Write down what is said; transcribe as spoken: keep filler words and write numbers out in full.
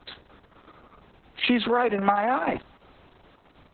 She's right in my eyes.